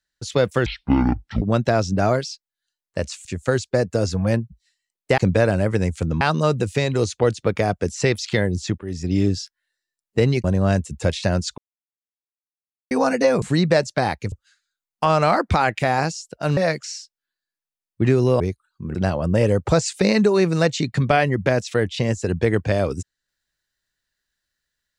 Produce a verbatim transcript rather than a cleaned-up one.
Sweat first one thousand dollars. That's if your first bet doesn't win. You can bet on everything from the download the FanDuel Sportsbook app. It's safe, secure, and super easy to use. Then you can money line to touchdown score. What do you want to do? Free bets back. If on our podcast on Mix, we do a little week. I'm going to do that one later. Plus, FanDuel even lets you combine your bets for a chance at a bigger payout with